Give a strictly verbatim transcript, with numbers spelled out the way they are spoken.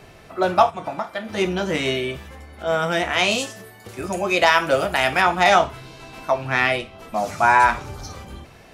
Lên bóc mà còn bắt cánh tim nữa thì uh, hơi ấy, kiểu không có gây đam được nè, mấy ông thấy không? Không hai một ba